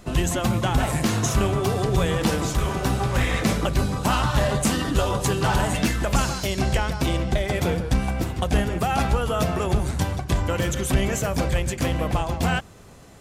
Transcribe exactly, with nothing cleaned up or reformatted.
Liksom dig, Snohætte. Og du har altid lov til leg. Der var engang en abe, og den var rød og blå. Når den skulle svinge sig fra gren til gren, var bag.